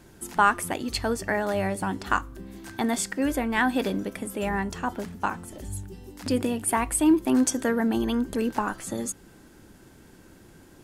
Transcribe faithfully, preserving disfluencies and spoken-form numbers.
This box that you chose earlier is on top, and the screws are now hidden because they are on top of the boxes. Do the exact same thing to the remaining three boxes.